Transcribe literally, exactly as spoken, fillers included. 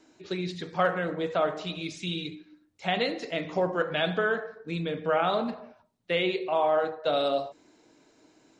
Pleased to partner with our T E C tenant and corporate member, Lehman Brown. They are the